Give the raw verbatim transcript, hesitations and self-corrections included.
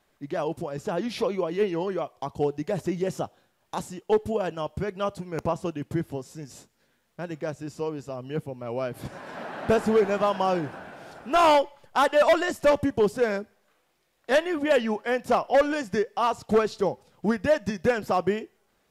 The guy open. I say, are you sure you are here? You are accord. The guy say, yes, sir. As he open and now pregnant women, pastor, they pray for sins. And the guy say, sorry, sir, I'm here for my wife. Person will never marry. Now, I they always tell people, say, anywhere you enter, always they ask question. We did the them, Sabi.